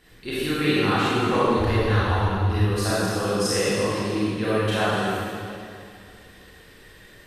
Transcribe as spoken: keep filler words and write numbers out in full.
If you're being harsh, you'll probably pin that on, you know, Seinfeld and say, okay, you, you're in charge of